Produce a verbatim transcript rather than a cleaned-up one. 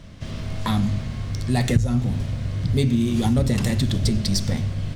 Um, like example, maybe you are not entitled to take this pen.